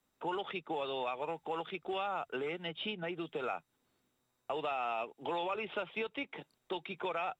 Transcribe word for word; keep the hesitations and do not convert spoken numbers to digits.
ekologikoa do, agroekologikoa lehen etxi nahi dutela. Hau da, globalizaziotik tokikora